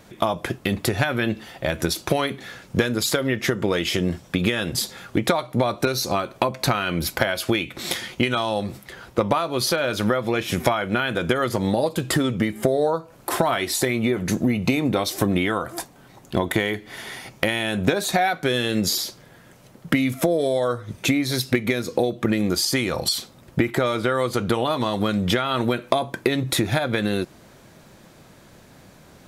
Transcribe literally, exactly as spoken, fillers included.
up into heaven at this point. Then the seven-year tribulation begins. We talked about this on Uptimes past week. You know, the Bible says in Revelation five nine that there is a multitude before Christ saying, you have redeemed us from the earth. Okay? And this happens before Jesus begins opening the seals. Because there was a dilemma when John went up into heaven and